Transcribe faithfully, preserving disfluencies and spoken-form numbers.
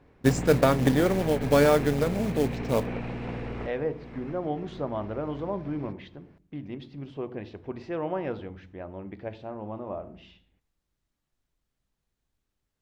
Liste ben biliyorum ama o bayağı gündem oldu o kitap. Evet, gündem olmuş zamanda. Ben o zaman duymamıştım. Bildiğimiz Timur Soykan işte. Polisiye roman yazıyormuş bir yandan. Onun birkaç tane romanı varmış.